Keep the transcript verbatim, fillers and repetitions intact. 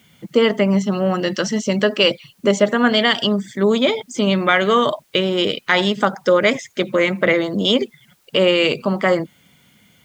meterte en ese mundo. Entonces siento que de cierta manera influye, sin embargo, eh, hay factores que pueden prevenir, eh, como que